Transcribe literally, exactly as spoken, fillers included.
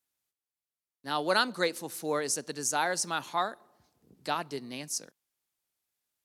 Now, what I'm grateful for is that the desires of my heart, God didn't answer.